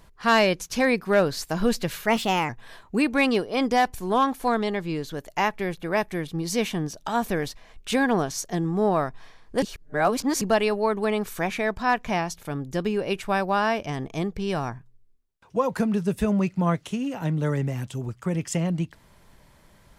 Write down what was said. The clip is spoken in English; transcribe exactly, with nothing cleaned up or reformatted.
Hi, it's Terry Gross, the host of Fresh Air. We bring you in-depth, long-form interviews with actors, directors, musicians, authors, journalists, and more. The Rose Buddy Award-winning Fresh Air podcast from W H Y Y and N P R. Welcome to the Film Week Marquee. I'm Larry Mantle with critics Andy